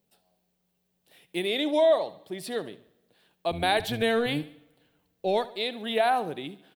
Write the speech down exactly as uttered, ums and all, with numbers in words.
In any world, please hear me, imaginary or in reality,